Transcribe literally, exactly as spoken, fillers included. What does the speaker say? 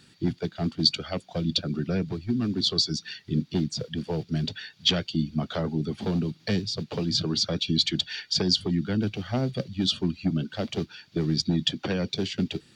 if the country is to have quality and reliable human resources in its development. Jackie Makaru, the founder of A S A Policy Research Institute, says for Uganda to have useful human capital, there is need to pay attention to